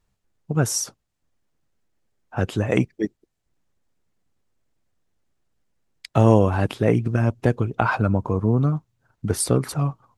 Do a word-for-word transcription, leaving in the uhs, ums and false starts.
وبس. هتلاقيك بت... اه هتلاقيك بقى بتاكل احلى مكرونة بالصلصة،